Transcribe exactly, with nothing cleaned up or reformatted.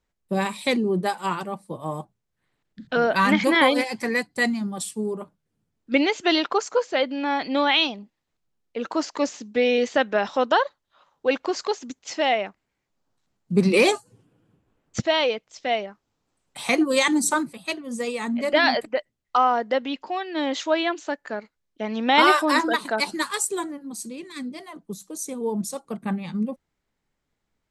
فحلو ده اعرفه اه. آه، نحن عندكم عن... ايه اكلات تانية مشهورة؟ بالنسبة للكسكس عندنا نوعين، الكسكس بسبع خضر والكسكس بالتفاية. بالايه؟ تفاية تفاية. حلو يعني صنف حلو زي عندنا ده, ده اه ده بيكون شوية مسكر، يعني مالح اه اهم ح- ومسكر. احنا اصلا المصريين عندنا الكسكسي هو مسكر، كانوا يعملوه